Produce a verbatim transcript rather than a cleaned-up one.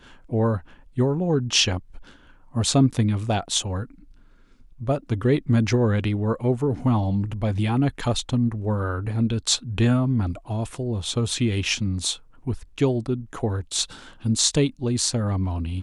or your lordship, or something of that sort. But the great majority were overwhelmed by the unaccustomed word and its dim and awful associations with gilded courts and stately ceremony,